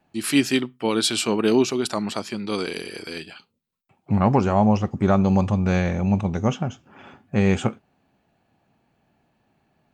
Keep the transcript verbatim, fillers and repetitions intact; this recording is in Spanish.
difícil por ese sobreuso que estamos haciendo de, de ella. Bueno, pues ya vamos recopilando un montón de, un montón de cosas. Eh, so-